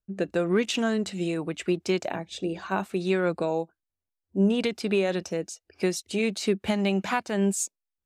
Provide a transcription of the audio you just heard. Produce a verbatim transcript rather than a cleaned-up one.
that the original interview, which we did actually half a year ago, needed to be edited because due to pending patents,